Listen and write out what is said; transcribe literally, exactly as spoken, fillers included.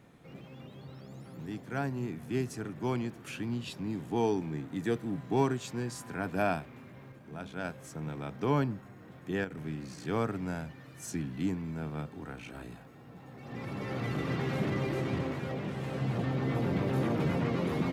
На экране ветер гонит пшеничные волны, идет уборочная страда. Ложатся на ладонь первые зерна целинного урожая.